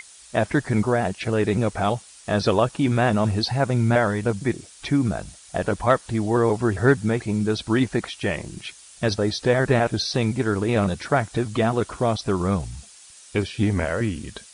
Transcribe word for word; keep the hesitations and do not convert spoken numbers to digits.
After congratulating Apal as a lucky man on his having married a beauty, two men at a party were overheard making this brief exchange as they stared at a singularly unattractive gal across the room. "Is she married?"